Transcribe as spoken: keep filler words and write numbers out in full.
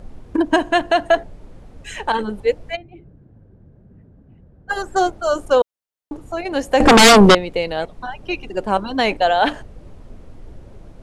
あの、絶対にそうそうそうそう。そういうのしたくないんでみたいな、パンケーキとか食べないから。